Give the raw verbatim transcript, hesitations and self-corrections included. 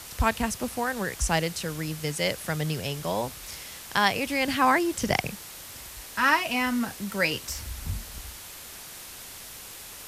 podcast before, and we're excited to revisit from a new angle. Uh, Adrienne, how are you today? I am great.